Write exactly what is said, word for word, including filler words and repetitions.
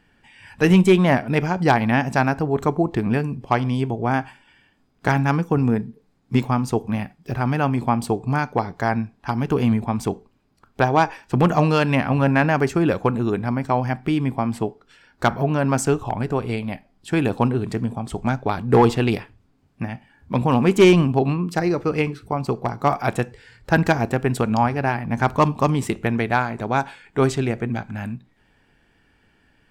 แต่จริงๆเนี่ยในภาพใหญ่นะอาจารย์ณัฐวุฒิก็พูดถึงเรื่อง point นี้บอกว่าการทำให้คนอื่นมีความสุขเนี่ยจะทำให้เรามีความสุขมากกว่าการทำให้ตัวเองมีความสุขแปลว่าสมมุติเอาเงินเนี่ยเอาเงินนั้นไปช่วยเหลือคนอื่นทำให้เขาแฮปปี้มีความสุขกับเอาเงินมาซื้อของให้ตัวเองเนี่ยช่วยเหลือคนอื่นจะมีความสุขมากกว่าโดยเฉลี่ยนะบางคนบอกไม่จริงผมใช้กับตัวเองความสุขกว่าก็อาจจะท่านก็อาจจะเป็นส่วนน้อยก็ได้นะครับก็ก็มีสิทธิ์เป็นไปได้แต่ว่าโดยเฉลี่ยเป็นแบบนั้น